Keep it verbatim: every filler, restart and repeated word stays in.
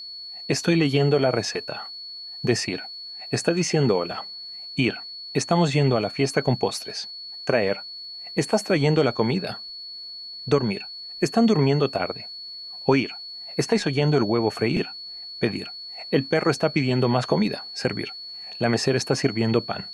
Estoy leyendo la receta. Decir. Está diciendo hola. Ir. Estamos yendo a la fiesta con postres. Traer. Estás trayendo la comida. Dormir. Están durmiendo tarde. Oír. Estáis oyendo el huevo freír. Pedir. El perro está pidiendo más comida. Servir. La mesera está sirviendo pan.